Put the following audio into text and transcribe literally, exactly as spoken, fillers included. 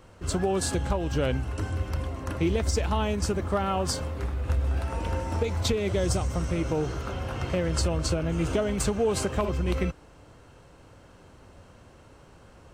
Towards the cauldron. He lifts it high into the crowd. Big cheer goes up from people here in Taunton, and he's going towards the cauldron. He can